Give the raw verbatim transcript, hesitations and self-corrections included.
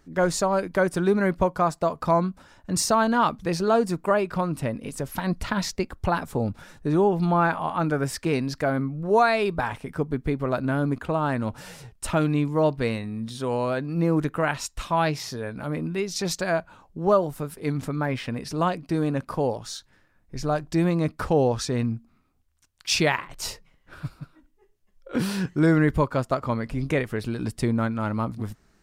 go si- go to luminary podcast dot com and sign up. There's loads of great content. It's a fantastic platform. There's all of my Under the Skins going way back. It could be people like Naomi Klein or Tony Robbins or Neil deGrasse Tyson. I mean, it's just a wealth of information. It's like doing a course. It's like doing a course in chat. luminary podcast dot com. You can get it for as little as two dollars and ninety-nine cents a month with